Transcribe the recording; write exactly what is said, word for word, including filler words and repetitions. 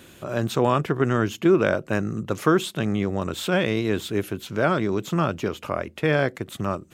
And so entrepreneurs do that. And the first thing you want to say is if it's value, it's not just high tech, it's not